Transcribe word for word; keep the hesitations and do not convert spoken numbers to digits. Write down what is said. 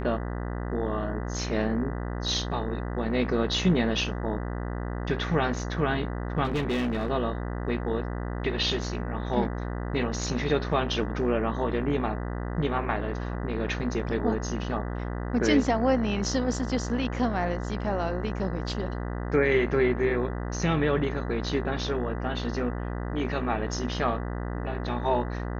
的，我前啊我我那个去年的时候，就突然突然突然跟别人聊到了回国这个事情，然后那种情绪就突然止不住了，然后我就立马立马买了那个春节回国的机票。我正想问你，是不是就是立刻买了机票了，立刻回去了？对对对，我虽然没有立刻回去，但是我当时就立刻买了机票，然后